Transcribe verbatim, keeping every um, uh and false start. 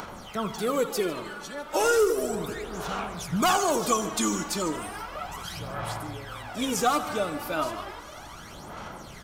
Don't do it to him. Oh! Mello, don't do it to him. Ease up, young fella.